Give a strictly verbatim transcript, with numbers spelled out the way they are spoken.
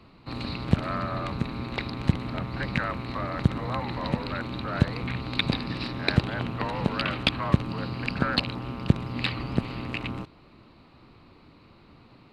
uh, pick up uh, Colombo, let's say, and then go over and talk with the colonel.